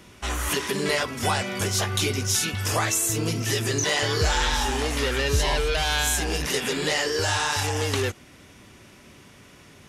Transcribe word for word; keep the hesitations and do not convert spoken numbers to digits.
Flipping that white bitch, I get it cheap price. See me living that life. See me living that life. See me living that life.